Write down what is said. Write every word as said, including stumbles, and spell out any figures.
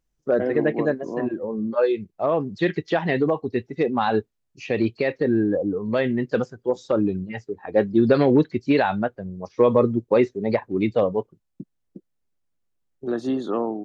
فانت حلو كده كده برضه الناس اه. الاونلاين اه شركه شحن يا دوبك، وتتفق مع الشركات ال- الاونلاين ان انت بس توصل للناس والحاجات دي، وده موجود كتير عامه. المشروع برضو كويس ونجح وليه طلباته. لذيذ اه.